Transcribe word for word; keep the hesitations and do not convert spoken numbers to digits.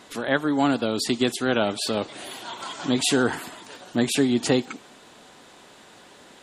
for every one of those he gets rid of. So make sure make sure you take